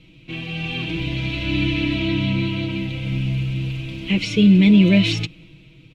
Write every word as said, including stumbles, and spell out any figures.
I've seen many rifts.